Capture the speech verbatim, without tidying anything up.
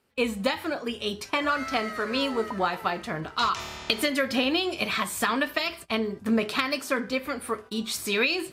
is definitely a ten on ten for me with Wi-Fi turned off. It's entertaining, it has sound effects, and the mechanics are different for each series.